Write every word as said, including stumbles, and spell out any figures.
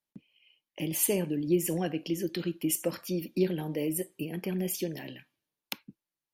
Elle sert de liaison avec les autorités sportives irlandaises et internationales.